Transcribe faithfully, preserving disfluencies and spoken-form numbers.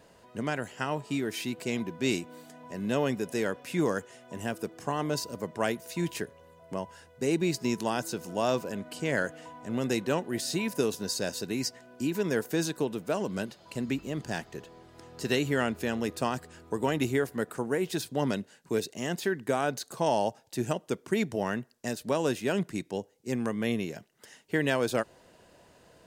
no matter how he or she came to be, and knowing that they are pure and have the promise of a bright future. Well, babies need lots of love and care, and when they don't receive those necessities, even their physical development can be impacted. Today here on Family Talk, we're going to hear from a courageous woman who has answered God's call to help the preborn as well as young people in Romania. Here now is our